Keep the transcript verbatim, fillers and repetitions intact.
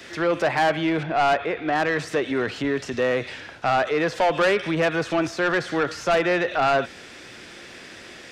Thrilled to have you. Uh, it matters that you are here today. Uh, it is fall break. We have this one service. We're excited. Uh,